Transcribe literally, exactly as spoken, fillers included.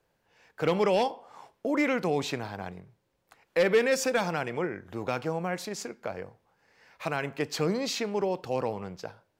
그러므로 우리를 도우시는 하나님, 에베네셀의 하나님을 누가 경험할 수 있을까요? 하나님께 전심으로 돌아오는 자,